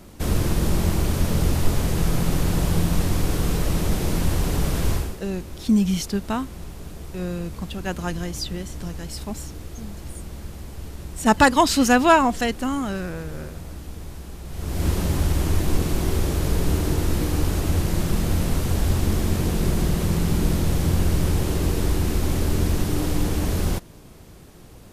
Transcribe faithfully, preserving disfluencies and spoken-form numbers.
Euh, qui n'existe pas. Euh, quand tu regardes Drag Race U S et Drag Race France. Ça n'a pas grand-chose à voir, en fait. Hein, euh...